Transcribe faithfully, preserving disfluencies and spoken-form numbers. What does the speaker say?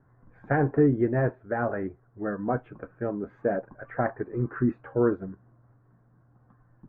Santa Ynez Valley, where much of the film was set, attracted increased tourism.